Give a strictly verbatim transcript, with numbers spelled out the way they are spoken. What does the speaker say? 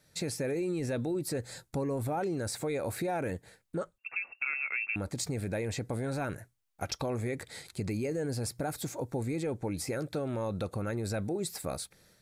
Seryjni zabójcy polowali na swoje ofiary, no, automatycznie wydają się powiązane. Aczkolwiek, kiedy jeden ze sprawców opowiedział policjantom o dokonaniu zabójstwa,